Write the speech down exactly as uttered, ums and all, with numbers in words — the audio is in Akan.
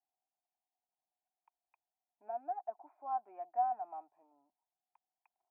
Nana Akufo-Addo yɛ Ghana mampanyin.